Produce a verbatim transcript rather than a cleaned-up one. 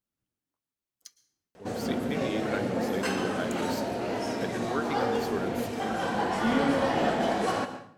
Or say maybe eight practice later, I was I'd been working on this sort of